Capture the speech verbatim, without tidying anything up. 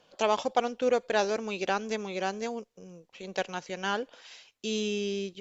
trabajo para un tour operador muy grande, muy grande, un, un, internacional, y